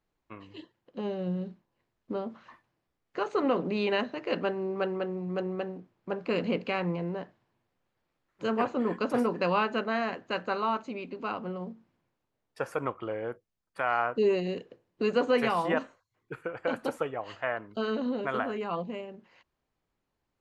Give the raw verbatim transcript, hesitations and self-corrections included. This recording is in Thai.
อืมเออเนาะก็สนุกดีนะถ้าเกิดมันมันมันมันมันมันเกิดเหตุการณ์อย่างนั้นน่ะจะว่าสนุกก็สจะนุกแต่ว่าจะน่าจะจะรอดชีวิตหรือเปล่าไม่รู้จะสนุกหรือจะหรือหรือจะสยอง จะเครียดจะสยองแทน เออจะนั่นแหละ สยองแทน